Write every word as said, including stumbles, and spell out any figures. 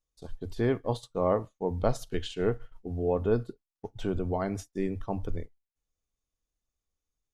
consecutive Oscar for Best Picture awarded to The Weinstein Company.